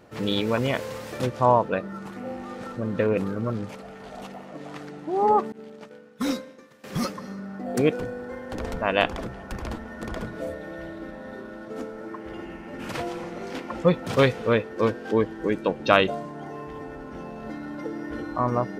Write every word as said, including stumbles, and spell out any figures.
หนีวะเนี่ยไม่ชอบเลยมันเดินแล้วมันอึดได้แล้วเฮ้ยเฮ้ยเฮ้ยเฮ้ยเฮ้ยเฮ้ยตกใจเอาแล้ว